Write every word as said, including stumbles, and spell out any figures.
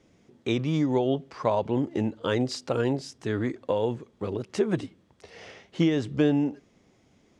eighty-year-old problem in Einstein's theory of relativity. He has been